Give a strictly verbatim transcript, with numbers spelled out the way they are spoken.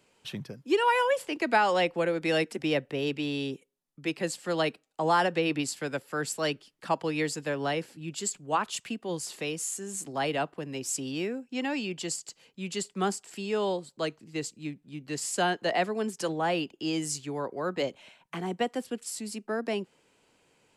Washington. You know, I always think about like what it would be like to be a baby, because for like a lot of babies for the first like couple years of their life, you just watch people's faces light up when they see you. You know, you just you just must feel like this. You you the sun, the everyone's delight is your orbit, and I bet that's what Susie Burbank